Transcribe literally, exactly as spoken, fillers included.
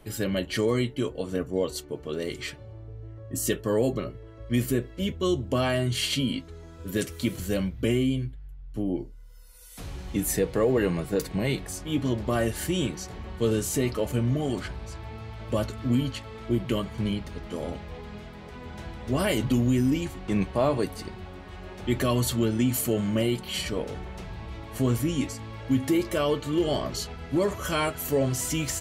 is the majority of the world's population. It's a problem with the people buying shit that keep them being poor. It's a problem that makes people buy things for the sake of emotions, but which we don't need at all. Why do we live in poverty? Because we live for make sure. For this, we take out loans, work hard from six